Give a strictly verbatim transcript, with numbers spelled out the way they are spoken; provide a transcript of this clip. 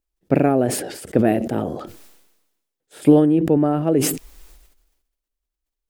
Prales vzkvétal. Sloni pomáhali